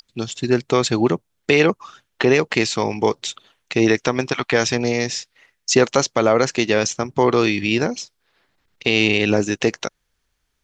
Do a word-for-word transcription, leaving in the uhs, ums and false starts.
No estoy del todo seguro, pero creo que son bots, que directamente lo que hacen es ciertas palabras que ya están prohibidas, eh, las detectan.